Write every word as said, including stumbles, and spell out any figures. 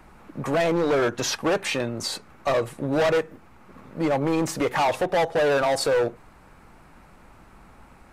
granular descriptions of what it you know means to be a college football player, and also